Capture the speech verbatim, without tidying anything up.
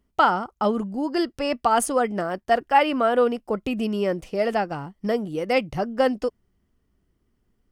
ಅಪ್ಪ ಅವ್ರ್ Google pay ಪಾಸ್ವರ್ಡ್‌ನ ತರ್ಕಾರಿ ಮಾರೋನಿಗ್ ಕೊಟ್ಟಿದೀನಿ ಅಂತ್ ಹೇಳ್ದಾಗ ನಂಗ್ ಎದೆ ಢಗ್ ಅಂತು.